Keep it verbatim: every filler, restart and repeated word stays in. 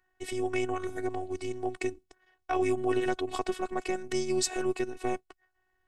في يومين ولا حاجة موجودين ممكن، او يوم وليلة تقوم خاطف لك مكان دي يوز حلو كده، فاهم؟